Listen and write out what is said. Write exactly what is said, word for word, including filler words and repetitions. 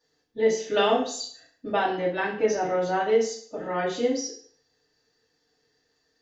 Les flors van de blanques a rosades o roges.